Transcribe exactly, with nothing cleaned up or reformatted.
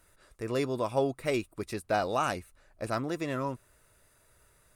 They label the whole cake, which is their life, as I'm living an un-